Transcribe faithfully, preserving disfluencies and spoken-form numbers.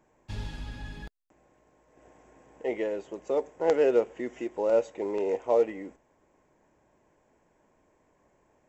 Hey guys, what's up? I've had a few people asking me how do you